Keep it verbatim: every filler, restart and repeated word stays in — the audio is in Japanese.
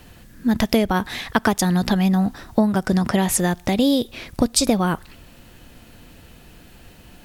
まあ、例えば赤ちゃんのための音楽のクラスだったり、こっちでは